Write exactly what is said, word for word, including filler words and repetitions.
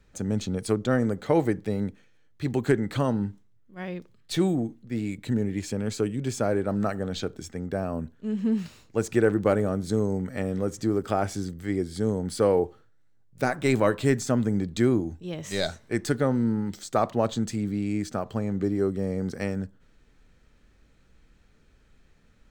to mention it. So during the COVID thing, people couldn't come right to the community center. So you decided, I'm not going to shut this thing down. Mm-hmm. Let's get everybody on Zoom and let's do the classes via Zoom. So that gave our kids something to do. Yes. Yeah. It took them, stopped watching T V, stopped playing video games, and